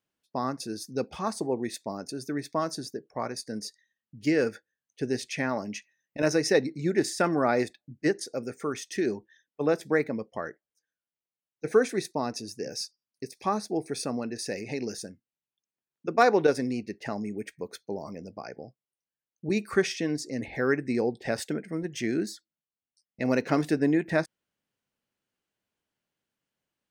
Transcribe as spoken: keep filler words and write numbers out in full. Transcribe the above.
responses, the possible responses, the responses that Protestants give to this challenge. And as I said, you just summarized bits of the first two, but let's break them apart. The first response is this. It's possible for someone to say, hey, listen, the Bible doesn't need to tell me which books belong in the Bible. We Christians inherited the Old Testament from the Jews, and when it comes to the New Testament,